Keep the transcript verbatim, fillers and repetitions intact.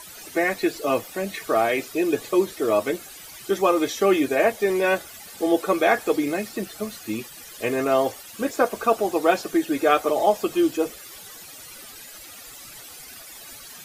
batches of French fries in the toaster oven. Just wanted to show you that, and uh, when we'll come back, they'll be nice and toasty. And then I'll mix up a couple of the recipes we got, but I'll also do just